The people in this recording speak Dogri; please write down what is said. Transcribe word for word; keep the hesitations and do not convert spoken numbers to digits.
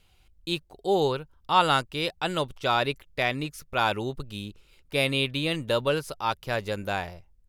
इक होर, हालां-के अनौपचारक टेनिस प्रारूप गी कैनेडियन डबल्स आखेआ जंदा ऐ।